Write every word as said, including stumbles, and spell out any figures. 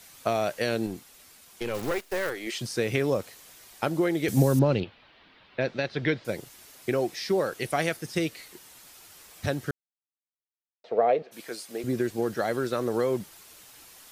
Uh, and, you know, right there, you should say, hey, look, I'm going to get more money. That That's a good thing. You know, sure, if I have to take ten percent rides because maybe there's more drivers on the road,